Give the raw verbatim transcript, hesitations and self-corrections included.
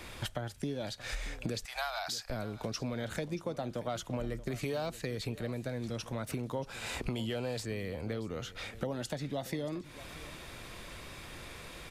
Las partidas destinadas al consumo energético, tanto gas como electricidad, eh, se incrementan en dos coma cinco millones de, de euros. Pero bueno, esta situación